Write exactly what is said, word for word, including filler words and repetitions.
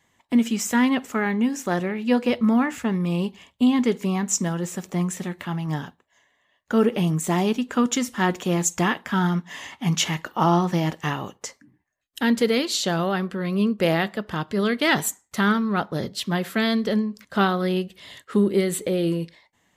And if you sign up for our newsletter, you'll get more from me and advance notice of things that are coming up. Go to anxiety coaches podcast dot com and check all that out. On today's show, I'm bringing back a popular guest, Tom Rutledge, my friend and colleague who is a